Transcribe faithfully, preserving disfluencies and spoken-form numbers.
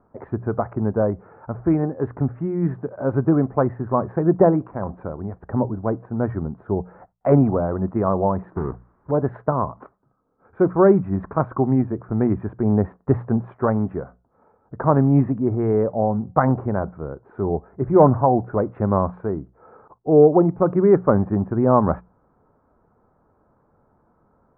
Exeter back in the day, and feeling as confused as I do in places like, say, the deli counter, when you have to come up with weights and measurements, or anywhere in a D I Y store. Where to start? So for ages, classical music for me has just been this distant stranger. The kind of music you hear on banking adverts, or if you're on hold to H M R C, or when you plug your earphones into the armrest.